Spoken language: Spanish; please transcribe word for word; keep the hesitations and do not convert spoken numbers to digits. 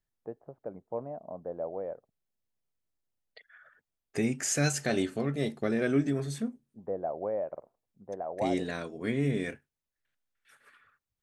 Texas, California o Delaware. Texas, California. ¿Y cuál era el último socio? Delaware. Delaware. Delaware.